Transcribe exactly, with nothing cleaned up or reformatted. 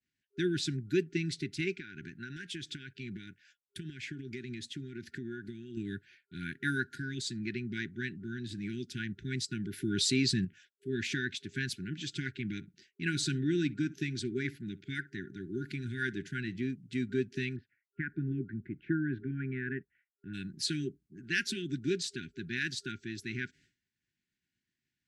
There were some good things to take out of it. And I'm not just talking about Tomas Hertl getting his two hundredth career goal, or uh, Erik Karlsson getting by Brent Burns in the all-time points number for a season for a Sharks defenseman. I'm just talking about, you know, some really good things away from the puck. They're, they're working hard. They're trying to do, do good things. Captain Logan Couture is going at it. Um, so that's all the good stuff. The bad stuff is they have